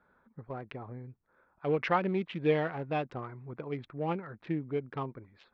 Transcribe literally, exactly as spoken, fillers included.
replied Calhoun. I will try to meet you there at that time with at least one or two good companies.